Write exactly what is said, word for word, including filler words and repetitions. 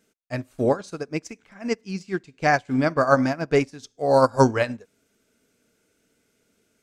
and four, so that makes it kind of easier to cast. Remember, our mana bases are horrendous.